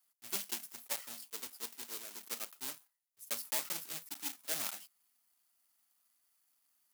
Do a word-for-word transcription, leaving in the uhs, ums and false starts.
Die wichtigste Forschungsquelle zur Tiroler Literatur ist das Forschungsinstitut Brenner-Archiv.